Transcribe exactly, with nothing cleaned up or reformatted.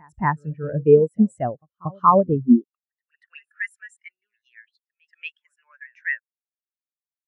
passenger avails himself of holiday week between Christmas and New Year's to make his northern trip.